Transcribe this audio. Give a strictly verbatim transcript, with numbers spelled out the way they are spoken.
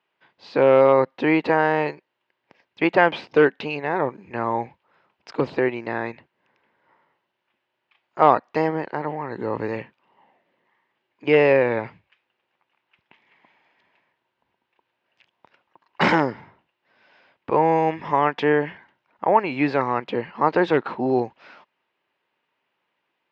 So three times three times thirteen. I don't know. Let's go thirty-nine. Oh damn it! I don't want to go over there. Yeah. Boom, Haunter. I want to use a Haunter. Haunters are cool.